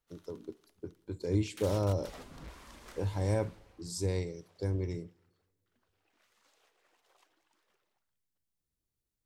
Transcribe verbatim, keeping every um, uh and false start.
انت بت... بت... بتعيش بقى الحياة ازاي؟ يعني بتعمل ايه؟